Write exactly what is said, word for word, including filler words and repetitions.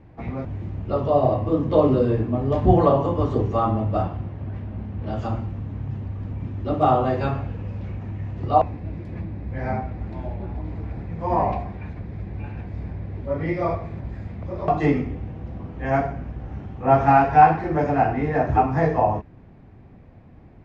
แล้วก็เบื้องต้นเลยมันแล้วพวกเราก็ประสบความลำบากนะครับลำบากอะไรครับเรานะครับก็วันนี้ก็ก็ต้องจริงนะครับราคาก๊าซขึ้นไปขนาดนี้เนี่ยทำให้ต่อ